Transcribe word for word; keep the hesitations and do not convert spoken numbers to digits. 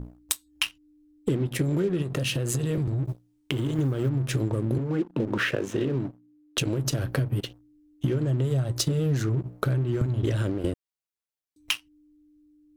Emicungwa ebiri etashaziremu eri enyuma y'omucungwa gumwe ogushaziremu kimwe kya kabiri yoona n'eya kyenju kandi yoona eri aha meeza.